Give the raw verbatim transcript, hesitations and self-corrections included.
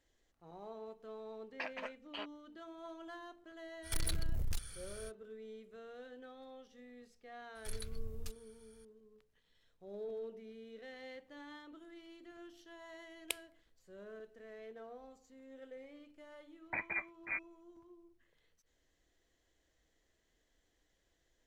Entendez-vous dans la plaine ce bruit venant jusqu'à nous? On dirait un bruit de chaîne se traînant sur les cailloux.